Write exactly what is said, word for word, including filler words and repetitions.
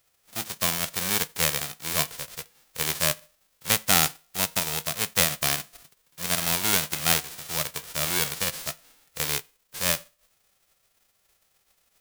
kutsutaan myöskin nyrkkeilijän lihakseksi. Eli se vetää lataluuta eteenpäin nimenomaan lyöntimäisessä suorituksessa ja lyömisessä. Eli se